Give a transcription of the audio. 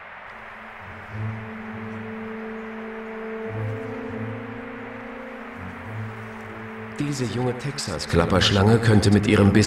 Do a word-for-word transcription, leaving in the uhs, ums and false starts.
Diese junge Texas-Klapperschlange könnte mit ihrem Biss